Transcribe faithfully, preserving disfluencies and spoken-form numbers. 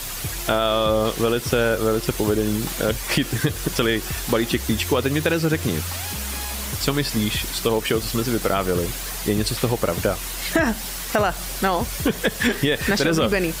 Uh, velice, velice povedený uh, chyt, celý balíček klíčku. A teď mi, Terezo, řekni, co myslíš z toho všeho, co jsme si vyprávěli? Je něco z toho pravda? Hele, no. Je, naše Terezo, oblíbený.